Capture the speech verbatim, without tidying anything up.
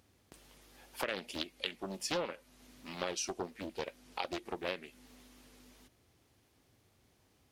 Frankie è in punizione, ma il suo computer ha dei problemi.